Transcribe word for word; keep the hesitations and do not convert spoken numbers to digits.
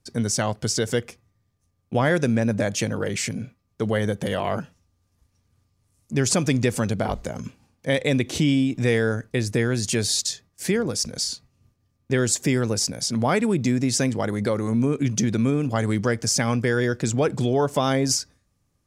in the South Pacific. Why are the men of that generation the way that they are? There's something different about them. And the key there is there is just fearlessness. There is fearlessness. And why do we do these things? Why do we go to a moon, do the moon? Why do we break the sound barrier? Because what glorifies